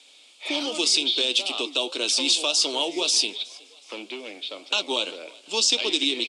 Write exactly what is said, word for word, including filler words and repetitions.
Como você impede que Total Crazies façam algo assim? Agora, você poderia me